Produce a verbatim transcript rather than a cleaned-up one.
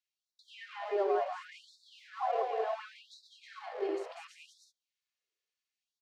realize how it will in these cases.